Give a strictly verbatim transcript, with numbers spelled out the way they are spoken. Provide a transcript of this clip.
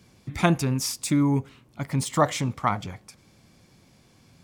repentance to a construction project.